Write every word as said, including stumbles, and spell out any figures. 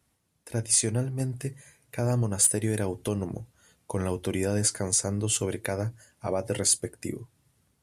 Tradicionalmente cada monasterio era autónomo, con la autoridad descansando sobre cada abad respectivo.